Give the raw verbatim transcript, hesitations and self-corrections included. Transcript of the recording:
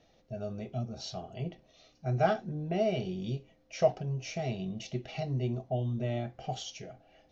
than on the other side, and that may chop and change depending on their posture.